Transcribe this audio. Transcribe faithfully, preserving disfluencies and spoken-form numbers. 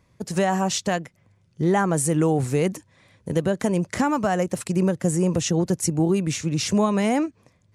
וההשטג למה זה לא עובד. נדבר כאן עם כמה בעלי תפקידים מרכזיים בשירות הציבורי בשביל לשמוע מהם